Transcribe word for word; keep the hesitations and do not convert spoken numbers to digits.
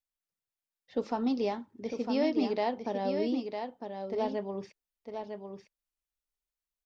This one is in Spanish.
Su familia decidió emigrar para huir de la revolución.